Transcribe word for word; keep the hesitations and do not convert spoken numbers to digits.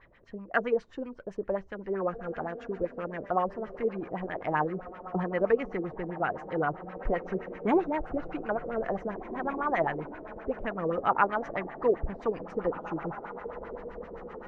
Altså, jeg synes, at Sebastian, det er jo også ham, der var to efter ham. Der var også noget fedt i, at han er ærlig, og han netop ikke er Cirkus Pennywise, eller Patrick. Ja, ja, det er fint nok meget, altså, han er meget ærlig. Det kan noget, og Anders er en god person til den type.